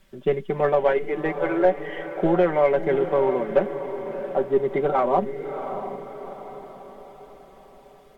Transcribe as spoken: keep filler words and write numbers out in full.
ജനിക്കുമ്പോഴുള്ള വൈകല്യങ്ങളുടെ കൂടെയുള്ള തെളിവുകളുണ്ട്. അത് ജനറ്റിക്കൽ ആവാം,